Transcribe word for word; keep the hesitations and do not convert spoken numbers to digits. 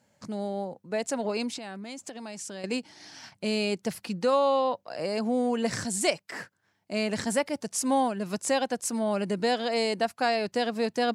אנחנו בעצם רואים שהמיינסטרים הישראלי, תפקידו הוא לחזק, לחזק את עצמו, לבצר את עצמו, לדבר דווקא יותר ויותר